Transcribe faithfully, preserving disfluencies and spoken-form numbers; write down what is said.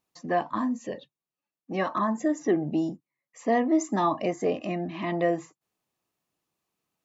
the answer. Your answer should be ServiceNow S A M handles